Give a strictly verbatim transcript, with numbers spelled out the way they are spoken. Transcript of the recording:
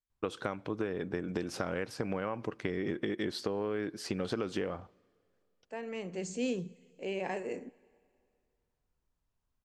los campos de- del del saber se muevan porque eh, esto, eh, si no se los lleva. Totalmente, sí. Eh,